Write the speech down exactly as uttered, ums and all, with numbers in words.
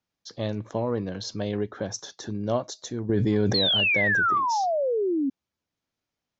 and foreigners may request to not to reveal their identities.